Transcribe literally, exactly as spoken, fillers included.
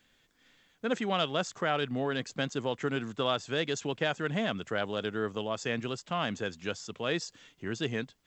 Then if you want a less crowded, more inexpensive alternative to Las Vegas, well, Catherine Ham, the travel editor of the Los Angeles Times, has just the place. Here's a hint.